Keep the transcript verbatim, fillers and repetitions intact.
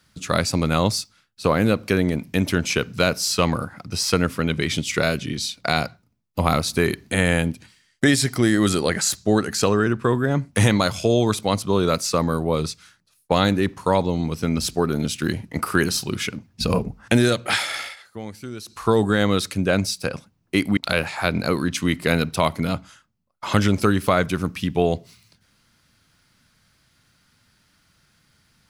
to try something else. So I ended up getting an internship that summer at the Center for Innovation Strategies at Ohio State. And basically it was like a sport accelerator program. And my whole responsibility that summer was to find a problem within the sport industry and create a solution. So I ended up going through this program. It was condensed to eight weeks. I had an outreach week. I ended up talking to one hundred thirty-five different people.